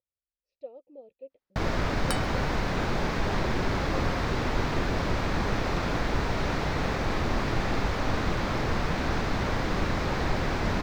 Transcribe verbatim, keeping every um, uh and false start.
stock market